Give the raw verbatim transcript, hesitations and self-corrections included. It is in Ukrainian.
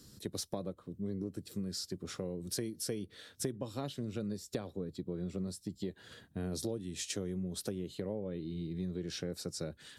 типу, спадок, він летить вниз, типу, що цей, цей, цей багаж він вже не стягує, типу, він вже настільки е, злодій, що йому стає хірово, і він вирішує все це